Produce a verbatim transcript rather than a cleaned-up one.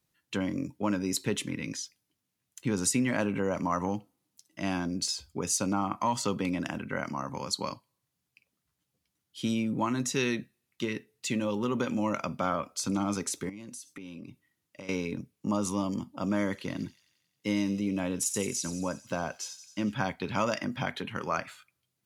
during one of these pitch meetings. He was a senior editor at Marvel, and with Sanaa also being an editor at Marvel as well. He wanted to get to know a little bit more about Sanaa's experience being a Muslim American in the United States and what that impacted, how that impacted her life.